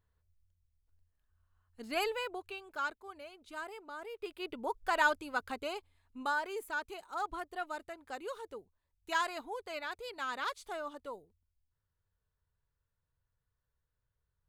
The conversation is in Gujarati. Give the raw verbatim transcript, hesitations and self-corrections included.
રેલવે બુકિંગ કારકુને જ્યારે મારી ટિકિટ બુક કરાવતી વખતે મારી સાથે અભદ્ર વર્તન કર્યું હતું ત્યારે હું તેનાથી નારાજ થયો હતો.